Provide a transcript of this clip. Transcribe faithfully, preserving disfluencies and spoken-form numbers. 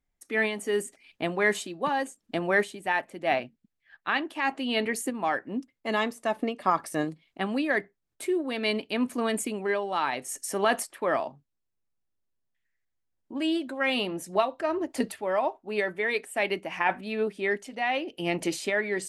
experiences and where she was and where she's at today. I'm Kathy Anderson Martin. And I'm Stephanie Coxon. And we are two women influencing real lives. So let's twirl. Lee Grames, welcome to Twirl. We are very excited to have you here today and to share your